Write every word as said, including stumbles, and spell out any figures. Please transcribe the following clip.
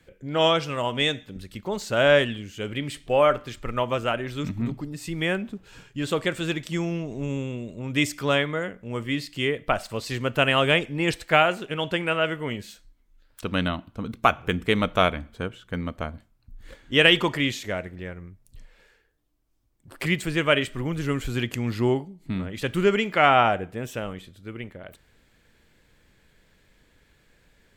Nós, normalmente, damos aqui conselhos, abrimos portas para novas áreas do, uhum. do conhecimento, e eu só quero fazer aqui um, um, um disclaimer, um aviso que é, pá, se vocês matarem alguém, neste caso, eu não tenho nada a ver com isso. Também não. Também, pá, depende de quem matarem, percebes? Quem matarem. E era aí que eu queria chegar, Guilherme. Queria-te fazer várias perguntas, vamos fazer aqui um jogo. Hum. Não é? Isto é tudo a brincar, atenção, isto é tudo a brincar.